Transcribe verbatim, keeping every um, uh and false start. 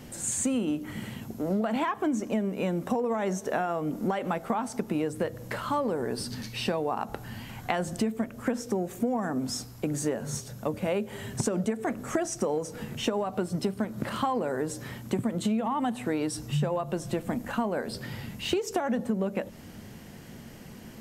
see. What happens in, in polarized um, light microscopy is that colors show up as different crystal forms exist, okay? So different crystals show up as different colors, different geometries show up as different colors. She started to look at